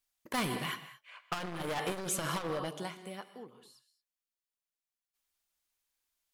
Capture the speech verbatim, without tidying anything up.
Päivä. Anna ja Elsa haluavat lähteä ulos.